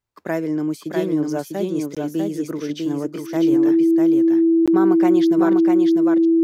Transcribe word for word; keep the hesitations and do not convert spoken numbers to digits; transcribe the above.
к правильному сидению в засаде и стрельбе из игрушечного пистолета. Мама, конечно, мама, конечно, ворчит.